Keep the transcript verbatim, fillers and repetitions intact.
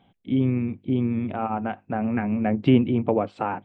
อิง อิง อ่า หนัง หนัง หนัง หนังจีนอิงประวัติศาสตร์